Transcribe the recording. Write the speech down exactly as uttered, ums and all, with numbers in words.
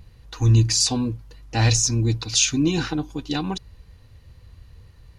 Түүнийг сумд дайрсангүй тул шөнийн харанхуйд ямар ч